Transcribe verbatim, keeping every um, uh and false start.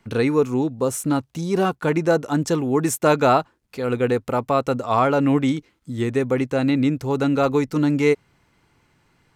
ಡ್ರೈವರ್ರು ಬಸ್ನ ತೀರಾ ಕಡಿದಾದ್ ಅಂಚಲ್ ಓಡಿಸ್ದಾಗ ಕೆಳ್ಗಡೆ ಪ್ರಪಾತದ್ ಆಳ ನೋಡಿ ಎದೆ ಬಡಿತನೇ ನಿಂತ್ಹೋದಂಗಾಗೋಯ್ತು ನಂಗೆ.